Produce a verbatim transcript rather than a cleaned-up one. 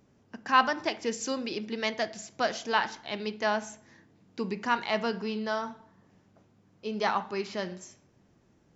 a carbon tax will soon be implemented to spur large emitters to become ever greener in their operations